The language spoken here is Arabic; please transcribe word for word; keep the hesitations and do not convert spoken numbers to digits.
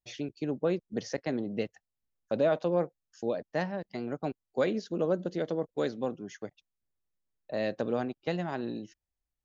عشرين كيلو بايت بير سكند من الداتا. فده يعتبر في وقتها كان رقم كويس، ولغايه دلوقتي يعتبر كويس برضو مش وحش. آه طب لو هنتكلم على